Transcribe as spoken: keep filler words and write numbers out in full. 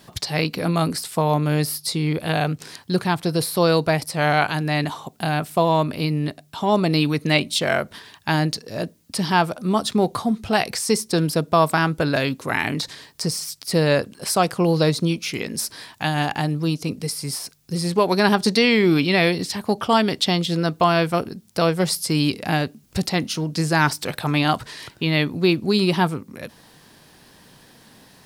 uptake amongst farmers to um, look after the soil better and then uh, farm in harmony with nature, and uh, to have much more complex systems above and below ground to to cycle all those nutrients. Uh, and we think this is this is what we're going to have to do, you know, tackle climate change and the biodiversity uh, potential disaster coming up. You know, we we have